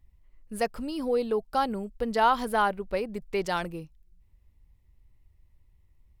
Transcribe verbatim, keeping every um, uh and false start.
ਜ਼ਖ਼ਮੀ ਹੋਏ ਲੋਕਾਂ ਨੂੰ ਪੰਜਾਹ ਹਜ਼ਾਰ ਰੁਪਏ ਦਿੱਤੇ ਜਾਣਗੇ।